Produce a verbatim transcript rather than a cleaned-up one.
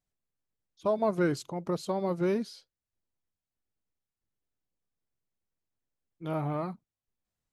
Só uma vez, compra só uma vez. Aham.